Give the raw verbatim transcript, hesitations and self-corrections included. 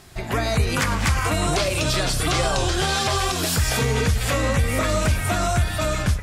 Ready, waiting just for you.